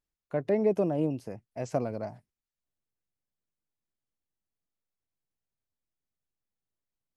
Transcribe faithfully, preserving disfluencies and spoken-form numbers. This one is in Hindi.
कटेंगे तो नहीं उनसे, ऐसा लग रहा है।